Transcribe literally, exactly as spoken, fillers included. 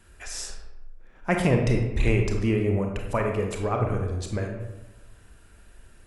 Yes. I can't take pay to lead anyone to fight against Robin Hood and his men.